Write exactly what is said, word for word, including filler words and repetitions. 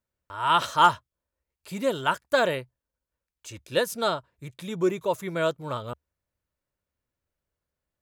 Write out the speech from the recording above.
आहा! कितें लागता रे. चिंतलेंच ना इतली बरी कॉफी मेळत म्हूण हांगां.